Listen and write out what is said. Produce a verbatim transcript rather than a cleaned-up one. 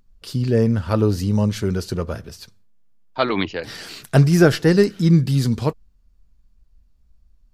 Keylane. Hallo Simon, schön, dass du dabei bist. Hallo Michael. An dieser Stelle in diesem Podcast